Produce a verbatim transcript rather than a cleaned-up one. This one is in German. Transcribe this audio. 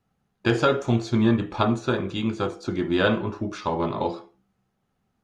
Deshalb funktionieren die Panzer im Gegensatz zu Gewehren und Hubschraubern auch.